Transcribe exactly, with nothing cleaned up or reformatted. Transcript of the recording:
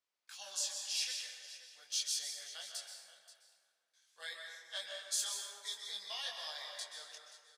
calls him chicken when she's saying goodnight to him. Right? And so, in, in my mind, you know,